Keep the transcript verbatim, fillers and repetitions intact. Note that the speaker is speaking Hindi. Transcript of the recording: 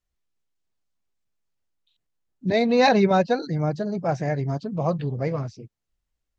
नहीं नहीं यार, हिमाचल हिमाचल नहीं पास है यार, हिमाचल बहुत दूर है भाई वहां से।